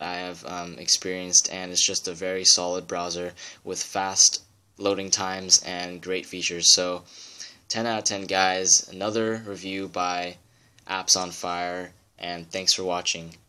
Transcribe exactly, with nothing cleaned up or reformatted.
I have um, experienced, and it's just a very solid browser with fast loading times and great features. So ten out of ten, guys. Another review by Apps on Fire, and thanks for watching.